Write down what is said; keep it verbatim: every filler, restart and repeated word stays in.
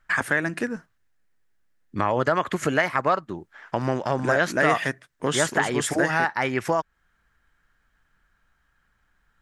فعلا كده. ما هو ده مكتوب في اللائحه برضو. هم هم يا لا اسطى، لائحة، يا بص اسطى بص بص لائحة. ايفوها ايفوها